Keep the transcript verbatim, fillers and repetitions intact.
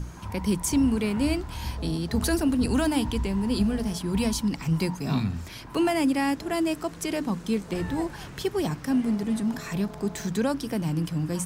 그러니까 데친물에는 이 독성 성분이 우러나 있기 때문에 이물로 다시 요리하시면 안 되고요. 음. 뿐만 아니라 토란의 껍질을 벗길 때도 피부 약한 분들은 좀 가렵고 두드러기가 나는 경우가 있습니다.